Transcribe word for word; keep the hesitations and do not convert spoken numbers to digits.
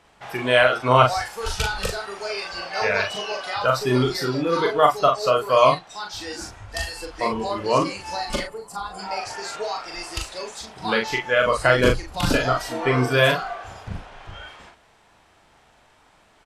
In there, that's nice. Yeah, Justin looks a little bit roughed up so far. Kind of what we want. Leg kick there by Caleb, setting up some things there.